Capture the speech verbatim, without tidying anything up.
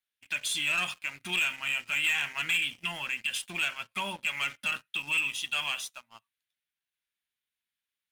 peaks siia rohkem tulema ja ka jääma neid noori, kes tulevad kaugemalt Tartu võlusid avastama.